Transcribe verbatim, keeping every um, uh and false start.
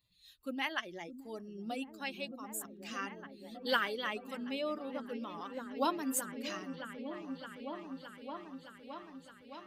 คุณแม่หลายๆคนไม่ค่อยให้ความสำคัญหลายๆคนไม่รู้กับคุณหมอว่ามันสำคัญ